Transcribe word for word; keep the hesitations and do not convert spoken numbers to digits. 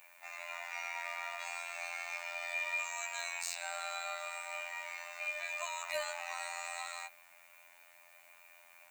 想，不敢问。